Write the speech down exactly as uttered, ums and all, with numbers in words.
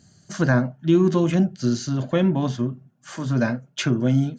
副堂刘作轩指使缓播处副处长邱文英